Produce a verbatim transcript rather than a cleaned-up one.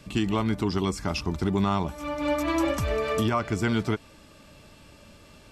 ki je glavni tužilac Haškog tribunala. Jak zemljotres